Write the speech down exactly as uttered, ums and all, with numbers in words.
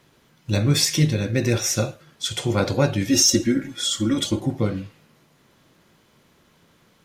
La mosquée de la médersa se trouve à droite du vestibule sous l'autre coupole.